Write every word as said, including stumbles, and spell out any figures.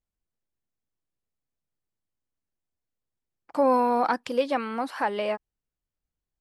Como aquí le llamamos jalea.